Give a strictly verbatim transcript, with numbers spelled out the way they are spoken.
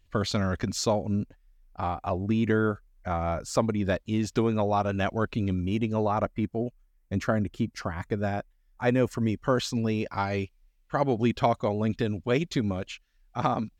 person or a consultant, uh, a leader, uh, somebody that is doing a lot of networking and meeting a lot of people and trying to keep track of that. I know for me personally, I probably talk on LinkedIn way too much, um,